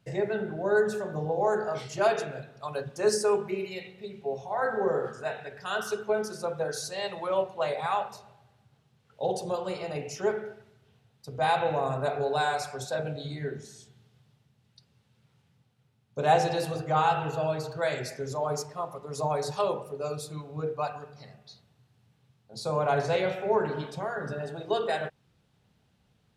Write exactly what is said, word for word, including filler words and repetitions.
given words from the Lord of judgment on a disobedient people, hard words that the consequences of their sin will play out, ultimately in a trip to Babylon that will last for seventy years. But as it is with God, there's always grace, there's always comfort, there's always hope for those who would but repent. And so at Isaiah forty, he turns, and as we looked at it,